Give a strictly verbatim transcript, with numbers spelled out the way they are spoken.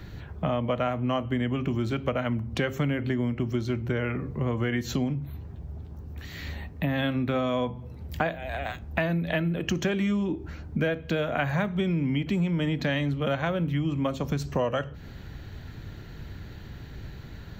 uh, but I have not been able to visit, but I'm definitely going to visit there uh, very soon. And uh, I, I, and and to tell you that uh, I have been meeting him many times, but I haven't used much of his product.